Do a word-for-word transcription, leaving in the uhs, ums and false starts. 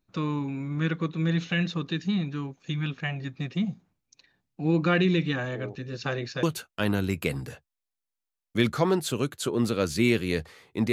तो मेरे को तो मेरी फ्रेंड्स होती थी, जो फीमेल फ्रेंड जितनी थी, वो गाड़ी लेके आया करती थी सारी की सारी। Einer Legende. Willkommen zurück zu unserer Serie, in der